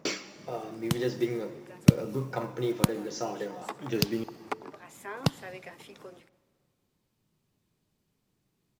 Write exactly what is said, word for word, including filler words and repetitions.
uh, maybe just being a, a good company for them, the some of them, uh, just being. Brassens avec un fil conducteur.